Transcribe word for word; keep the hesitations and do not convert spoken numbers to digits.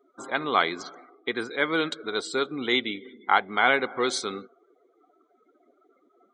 is analyzed, it is evident that a certain lady had married a person